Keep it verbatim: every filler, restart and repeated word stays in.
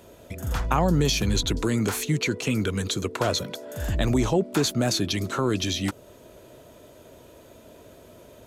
Our mission is to bring the future kingdom into the present, and we hope this message encourages you